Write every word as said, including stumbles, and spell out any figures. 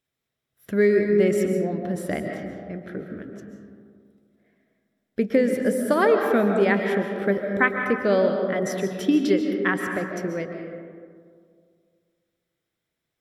through this one percent improvement. Because aside from the actual pr- practical and strategic aspect to it,